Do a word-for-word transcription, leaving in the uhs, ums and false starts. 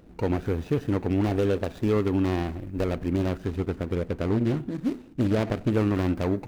com a associació, sinó com una delegació de, una, de la primera associació que es va crear a Catalunya, uh-huh. i ja a partir del noranta-u